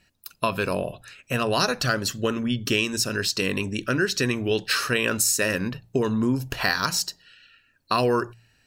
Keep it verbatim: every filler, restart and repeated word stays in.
of it all. And a lot of times when we gain this understanding, the understanding will transcend or move past our